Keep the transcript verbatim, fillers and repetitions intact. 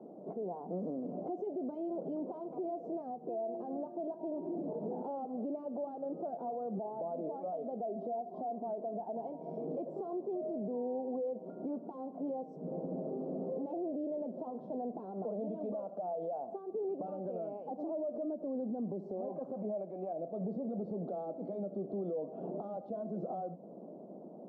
Yeah. Mm-hmm. Kasi di ba yung, yung pancreas natin, ang laki-laking um, ginagawa nun for our body, body part right. of the digestion, part of the ano, and it's something to do with your pancreas na hindi na nag-function ng tama. O hindi kinakaya. Something like parang that. Eh. At saka huwag ka matulog ng busog. May kasabihan na ganyan, na pag busog na busog ka at ikay natutulog, uh, chances are